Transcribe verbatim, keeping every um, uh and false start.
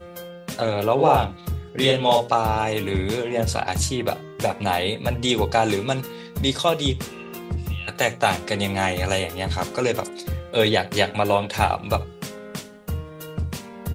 เอ่อระหว่างเรียนมปลายหรือเรียนสายอาชีพแบบแบบไหนมันดีกว่ากันหรือมันมีข้อดีแตกต่างกันยังไงอะไรอย่างเงี้ยครับก็เลยแบบเอออยากอยากมาลองถามแบบ